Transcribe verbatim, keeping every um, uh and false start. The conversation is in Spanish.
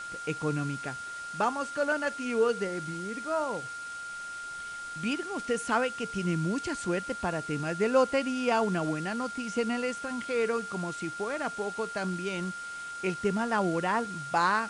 económica. Vamos con los nativos de Virgo. Virgo, usted sabe que tiene mucha suerte para temas de lotería, una buena noticia en el extranjero y como si fuera poco también, el tema laboral va